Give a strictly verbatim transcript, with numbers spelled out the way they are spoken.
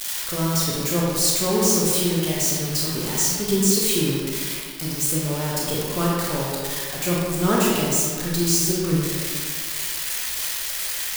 Glass with a drop of strong sulfuric acid until the acid begins to fume and is then allowed to get quite cold. A drop of nitric acid produces a brick.